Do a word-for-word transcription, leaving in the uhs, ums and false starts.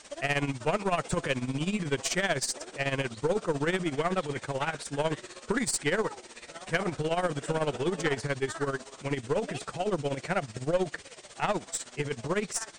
and Buntrock took a knee to the chest, and it broke a rib. He wound up with a collapsed lung. Pretty scary. Kevin Pillar of the Toronto Blue Jays had this where when he broke his collarbone, it kind of broke out. If it breaks